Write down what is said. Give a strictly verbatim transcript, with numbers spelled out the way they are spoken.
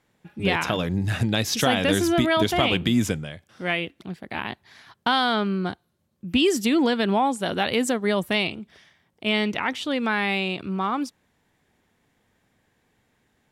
Yeah. They tell her, nice try. Like, there's bee- there's thing. probably bees in there. Right. I forgot. Um, bees do live in walls, though. That is a real thing. And actually, my mom's